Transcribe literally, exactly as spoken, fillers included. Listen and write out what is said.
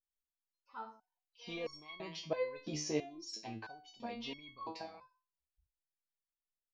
He is managed by Ricky Simms and coached by Jimmy Bota.